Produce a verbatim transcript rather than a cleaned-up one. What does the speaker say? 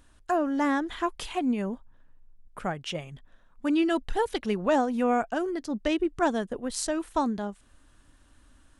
"Oh, Lamb, how can you?" cried Jane, "when you know perfectly well you're our own little baby brother that we're so fond of."